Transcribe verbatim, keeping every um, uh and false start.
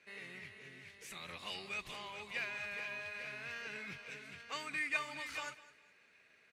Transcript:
سرها و پایم اولیام خط